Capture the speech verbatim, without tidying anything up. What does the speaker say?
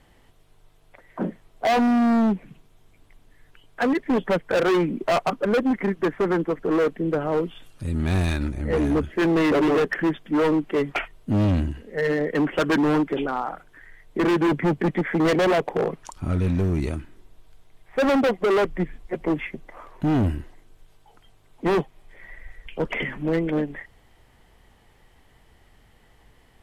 Um, I need to Pastor Ray. Uh, uh, let me greet the servants of the Lord in the house. Amen. Amen. And Christ yonke. Emhlabeni wonke la. Irede pulpiti finyelela khona. Hallelujah. Servant of the Lord discipleship. Hmm. Yes. Okay, my friend.